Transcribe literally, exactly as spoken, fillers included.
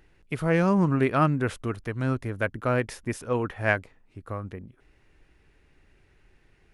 If I only understood the motive that guides this old hag, he continued.